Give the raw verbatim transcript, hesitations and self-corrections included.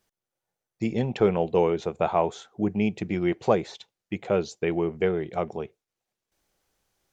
The internal doors of the house would need to be replaced because they were very ugly.